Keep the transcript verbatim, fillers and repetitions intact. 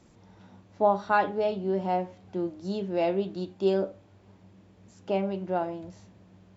for hardware you have to give very detailed schematic drawings